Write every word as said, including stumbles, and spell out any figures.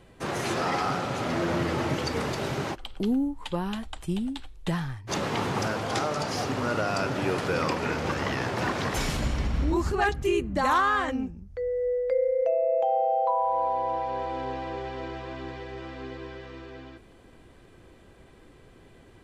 Uhvati dan. Na talasima Rádio Beograda jedan. Uhvati dan.